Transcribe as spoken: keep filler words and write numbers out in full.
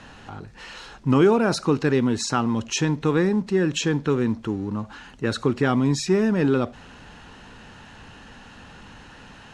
Noi ora ascolteremo il Salmo centoventi e il centoventuno. Li ascoltiamo insieme.